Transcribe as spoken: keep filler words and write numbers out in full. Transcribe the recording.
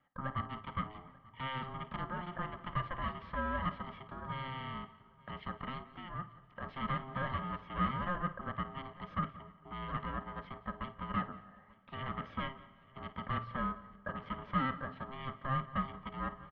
E depois, quando passa da isso, a solicitud de esa frente, ¿no? Considerando la velocidad de grado como también el pesaje y alrededor de doscientos veinte grados, que la merced, en este caso, domiciliada con sonido está al interior